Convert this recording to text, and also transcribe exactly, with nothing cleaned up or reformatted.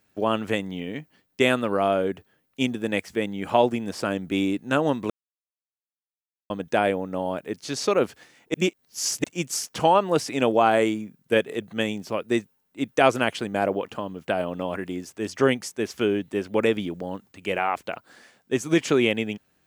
one venue, down the road, into the next venue, holding the same beer. No one believes time of day or night. It's just sort of, it, it's, it's timeless in a way that it means like it doesn't actually matter what time of day or night it is. There's drinks, there's food, there's whatever you want to get after. There's literally anything